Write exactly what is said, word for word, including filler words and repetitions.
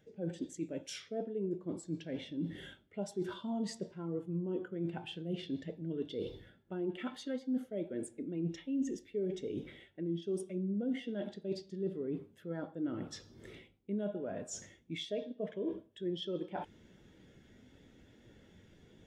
potency by trebling the concentration, plus we've harnessed the power of microencapsulation technology. By encapsulating the fragrance, it maintains its purity and ensures a motion-activated delivery throughout the night. In other words, you shake the bottle to ensure the cap